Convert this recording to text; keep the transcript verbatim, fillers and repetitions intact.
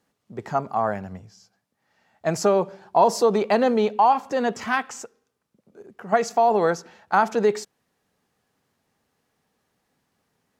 become our enemies. And so also the enemy often attacks Christ followers after the experience.